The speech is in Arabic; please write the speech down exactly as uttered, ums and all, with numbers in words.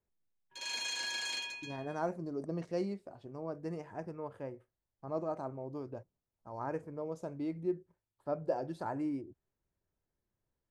يعني انا عارف ان اللي قدامي خايف عشان هو اداني ايحاءات ان هو خايف، انا اضغط على الموضوع ده. او عارف ان هو مثلا بيكذب، فابدا ادوس عليه.